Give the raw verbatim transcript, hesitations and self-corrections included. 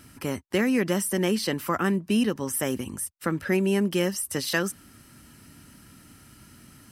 They're your destination for unbeatable savings, from premium gifts to shows.